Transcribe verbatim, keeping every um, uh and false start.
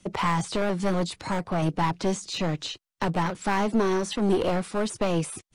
the pastor of Village Parkway Baptist Church, about five miles from the Air Force Base,